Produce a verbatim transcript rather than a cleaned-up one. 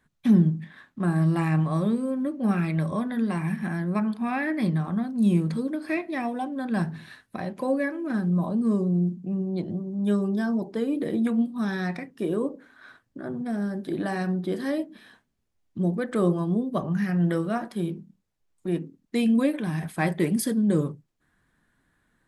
Mà làm ở nước ngoài nữa nên là hả, văn hóa này nọ nó nhiều thứ nó khác nhau lắm, nên là phải cố gắng mà mỗi người nhịn nhường nhau một tí để dung hòa các kiểu. Nên là chị làm chị thấy một cái trường mà muốn vận hành được á thì việc tiên quyết là phải tuyển sinh được.